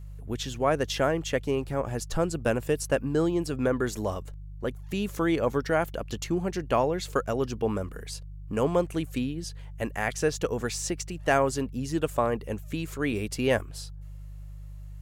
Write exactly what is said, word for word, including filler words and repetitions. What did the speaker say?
which is why the Chime checking account has tons of benefits that millions of members love, like fee-free overdraft up to two hundred dollars for eligible members, no monthly fees, and access to over sixty thousand easy-to-find and fee-free A T Ms.